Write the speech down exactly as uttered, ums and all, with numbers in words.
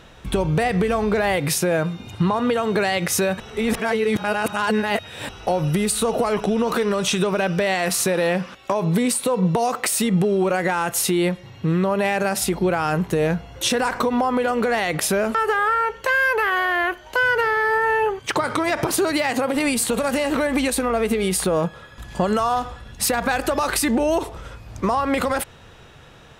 Babylon Gregs, Mommylon Gregs. Ho visto qualcuno che non ci dovrebbe essere. Ho visto Boxy Boo, ragazzi. Non è rassicurante. Ce l'ha con Mommylon Gregs? Qualcuno mi è passato dietro, avete visto? Tornate dietro con il video se non l'avete visto. Oh no, si è aperto Boxy Boo. Mommy, come f...